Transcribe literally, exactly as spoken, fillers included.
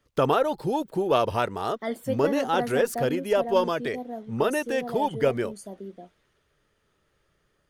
તમારો ખૂબ ખૂબ આભાર, મા! મને આ ડ્રેસ ખરીદી આપવા માટે. મને તે ખૂબ ગમ્યો.